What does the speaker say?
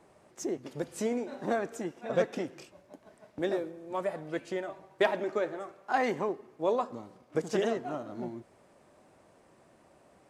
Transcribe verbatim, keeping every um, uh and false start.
بتسيك بتسيني بتسيك بكيك من ما في حد بتشينا في حد من الكويت هنا اي هو والله بتشينا لا لا مو